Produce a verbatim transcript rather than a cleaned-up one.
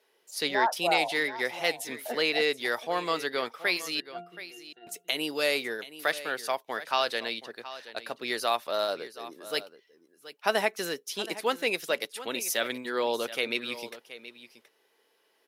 So you're a teenager, your head's inflated, your hormones are going crazy. Anyway, you're a freshman or sophomore in college. I know you took a, a couple years off. Uh, it's like, how the heck does a teen? It's one thing if it's like a twenty-seven year old. Okay, maybe you can.